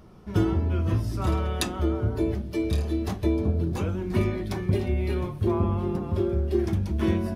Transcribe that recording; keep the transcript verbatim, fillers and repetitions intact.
Under the sun, whether near to me or far, it's